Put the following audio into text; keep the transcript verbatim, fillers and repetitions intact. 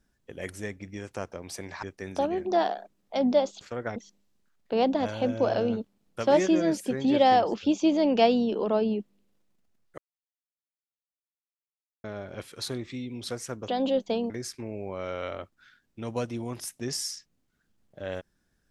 الاجزاء الجديده بتاعت المسن الحديثه طب تنزل يعني. ابدأ ابدأ اتفرج عليه. سيريز، بجد هتحبه آه... قوي. طب سواء ايه غير سيزونز سترينجر كتيرة ثينجز وفي طيب؟ سيزون جاي قريب. آه... ف- سوري، في مسلسل بتفرج Stranger Things. عليه اسمه آه... Nobody Wants This. آه...